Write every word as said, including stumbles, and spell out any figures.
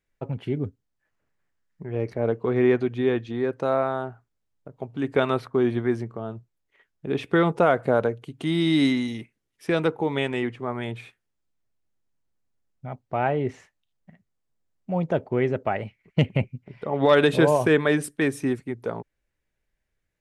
Tá contigo? É, cara, a correria do dia a dia tá, tá complicando as coisas de vez em quando. Mas deixa eu te perguntar, cara, o que, que você anda comendo aí ultimamente? Rapaz, muita coisa, pai. Então, bora, deixa eu Ó, ser mais específico, então.